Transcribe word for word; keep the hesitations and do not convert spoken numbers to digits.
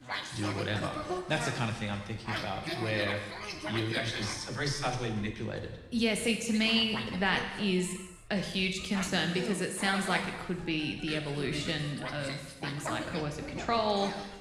do whatever. That's the kind of thing I'm thinking about, where you're actually very subtly manipulated. Yeah, see, to me, that is a huge concern, because it sounds like it could be the evolution of things like coercive control,